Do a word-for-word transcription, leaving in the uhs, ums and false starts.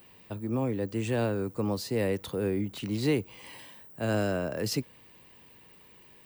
L'argument, il a déjà euh, commencé à être euh, utilisé. Euh, c'est